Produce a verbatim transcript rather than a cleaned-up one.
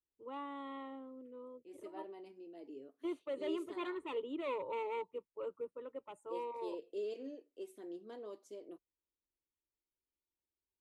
Wow, no. Ese no. barman es mi marido. Después de ahí esa... empezaron a salir o, o, o ¿qué, fue, qué fue lo que pasó? Es que él esa misma noche nos